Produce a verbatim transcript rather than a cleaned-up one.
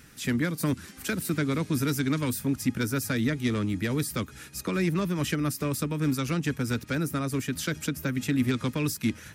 Przedsiębiorcą w czerwcu tego roku zrezygnował z funkcji prezesa Jagiellonii Białystok. Z kolei w nowym osiemnastoosobowym zarządzie P Z P N znalazło się trzech przedstawicieli Wielkopolski.